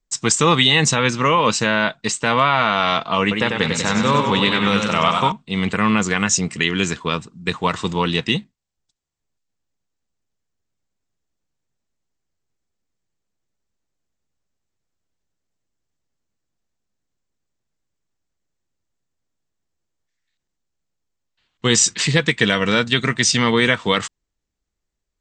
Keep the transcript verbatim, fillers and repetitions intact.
Pues todo bien, ¿sabes, bro? O sea, estaba ahorita Ahorita pensando, pensando, voy voy llegando del llegando del trabajo trabajo. y me entraron unas ganas increíbles de jugar, de jugar fútbol. ¿Y a ti? Pues fíjate que la verdad yo creo que sí me voy a ir a jugar